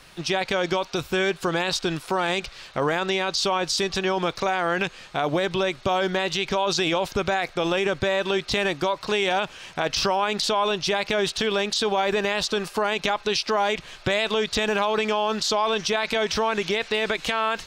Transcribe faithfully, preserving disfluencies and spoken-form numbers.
Jacko got the third from Aston Frank. Around the outside, Sentinel McLaren. Uh, Webleg Bow, Magic Aussie. Off the back, the leader, Bad Lieutenant, got clear. Uh, trying Silent Jacko's two lengths away. Then Aston Frank up the straight. Bad Lieutenant holding on. Silent Jacko trying to get there but can't.